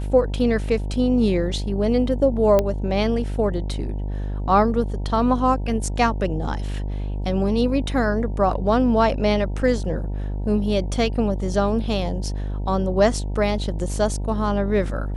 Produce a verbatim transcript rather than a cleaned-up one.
fourteen or fifteen years, he went into the war with manly fortitude, armed with a tomahawk and scalping knife, and when he returned, brought one white man a prisoner, whom he had taken with his own hands, on the west branch of the Susquehanna River.